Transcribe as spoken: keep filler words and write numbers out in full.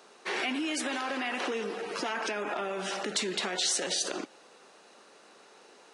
And he has been automatically clocked out of the two-touch system.